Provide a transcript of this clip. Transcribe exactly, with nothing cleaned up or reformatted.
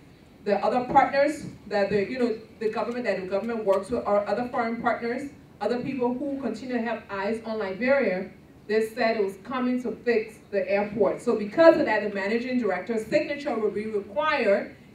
The other partners that the, you know, the government that the government works with are other foreign partners, other people who continue to have eyes on Liberia. They said it was coming to fix the airport. So because of that, the managing director's signature will be required